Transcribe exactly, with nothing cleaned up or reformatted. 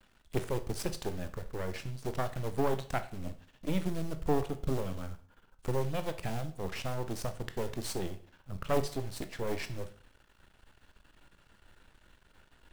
if they persist in their preparations, that I can avoid attacking them, even in the port of Palermo, for they never can or shall be suffered to go to sea, and placed in a situation of